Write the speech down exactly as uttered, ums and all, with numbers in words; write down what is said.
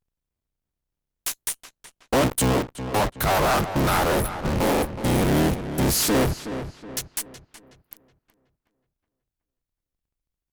otu ọkara narị bụ iri ise